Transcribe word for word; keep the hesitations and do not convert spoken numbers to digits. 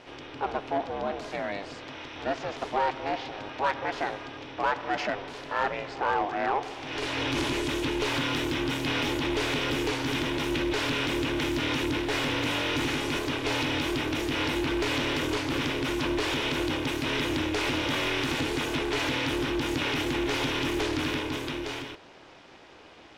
of the Fulton Wind series. This is the Black Mission, Black Mission, Black Mission, Abbey style ale.